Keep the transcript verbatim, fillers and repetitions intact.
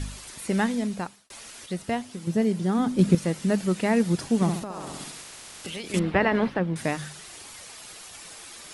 c'est Mariamta. J'espère que vous allez bien et que cette note vocale vous trouve en forme. J'ai une belle annonce à vous faire.